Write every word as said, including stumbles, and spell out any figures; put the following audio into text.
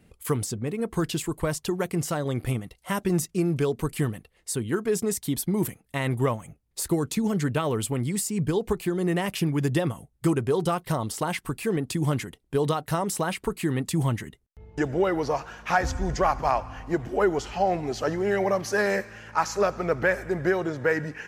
From submitting a purchase request to reconciling payment happens in Bill Procurement, so your business keeps moving and growing. Score two hundred dollars when you see Bill Procurement in action with a demo. Go to bill.com slash procurement 200. bill.com slash procurement 200. Your boy was a high school dropout. Your boy was homeless. Are you hearing what I'm saying? I slept in abandoned buildings, baby.